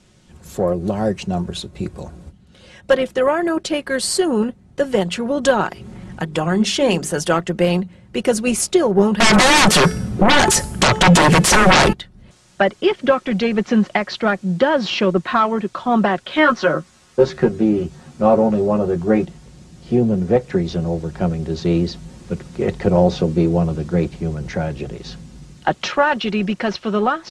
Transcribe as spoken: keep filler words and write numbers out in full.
for large numbers of people. But if there are no takers soon, the venture will die. A darn shame, says Doctor Bain, because we still won't have the answer. Was Doctor Davidson right? But if Doctor Davidson's extract does show the power to combat cancer, this could be not only one of the great human victories in overcoming disease, but it could also be one of the great human tragedies. A tragedy because for the last